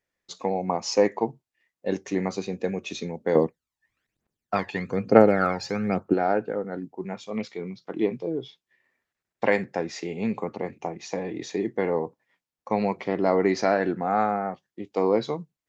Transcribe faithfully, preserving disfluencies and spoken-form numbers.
es como más seco, el clima se siente muchísimo peor. Aquí encontrarás en la playa o en algunas zonas que es más calientes, treinta y cinco, treinta y seis, sí, pero como que la brisa del mar y todo eso